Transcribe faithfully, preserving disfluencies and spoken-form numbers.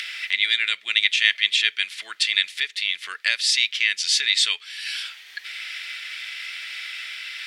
and you ended up winning a championship in fourteen and fifteen for F C Kansas City. So